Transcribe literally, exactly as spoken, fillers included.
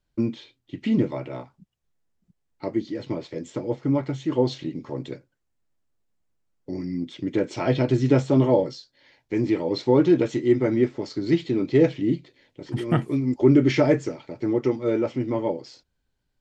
Und die Biene war da. Habe ich erstmal das Fenster aufgemacht, dass sie rausfliegen konnte. Und mit der Zeit hatte sie das dann raus. Wenn sie raus wollte, dass sie eben bei mir vors Gesicht hin und her fliegt, dass sie uns im Grunde Bescheid sagt, nach dem Motto, äh, lass mich mal raus.